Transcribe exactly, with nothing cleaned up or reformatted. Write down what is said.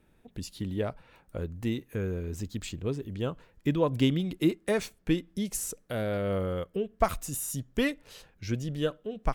puisqu'il y a euh, des euh, équipes chinoises, eh bien, Edward Gaming et F P X euh, ont participé. Je dis bien ont participé.